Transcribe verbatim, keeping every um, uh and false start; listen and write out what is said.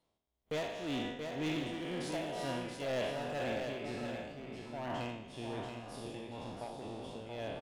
Actually, we since yeah, that is according to it wasn't possible, so yeah.